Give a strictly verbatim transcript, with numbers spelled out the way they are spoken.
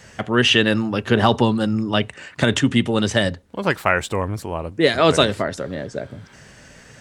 apparition and like could help him and like kind of two people in his head. Well, it's like Firestorm. It's a lot of yeah. Oh, it's like a Firestorm. Yeah, exactly.